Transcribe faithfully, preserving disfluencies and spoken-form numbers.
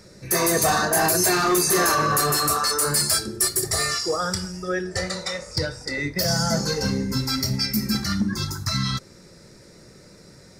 de Balanausia. Cuando el dengue se hace grave,